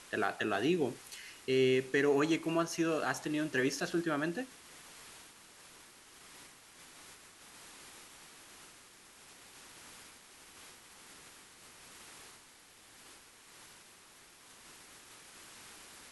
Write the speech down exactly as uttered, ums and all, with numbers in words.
te la, te la digo. Eh, pero oye, ¿cómo han sido? ¿Has tenido entrevistas últimamente?